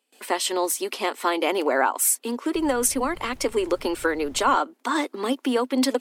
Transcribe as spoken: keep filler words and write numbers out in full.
Professionals you can't find anywhere else, including those who aren't actively looking for a new job, but might be open to the